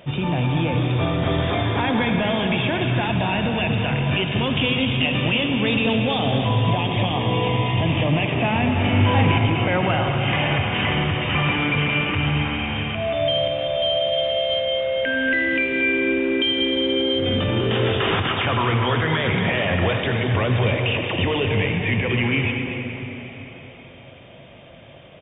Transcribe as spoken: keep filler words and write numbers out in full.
nineteen ninety-eight. I'm Greg Bell, and be sure to stop by the website. It's located at win radio world dot com. Until next time, I bid you farewell. Covering northern Maine and western New Brunswick, you're listening to W E